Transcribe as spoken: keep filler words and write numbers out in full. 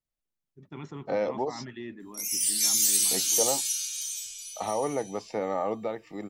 انت مثلا في آه الدراسة بص، عامل ايه دلوقتي؟ الدنيا عاملة ايه معاك برضه؟ الكلام هقول لك، بس انا ارد عليك في